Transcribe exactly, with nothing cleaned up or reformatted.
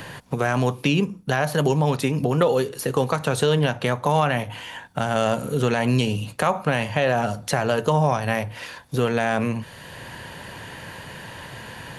và một tím. Đó sẽ là bốn môn chính. Bốn đội sẽ gồm các trò chơi như là kéo co này, ờ, rồi là nhảy cóc này, hay là trả lời câu hỏi này, rồi là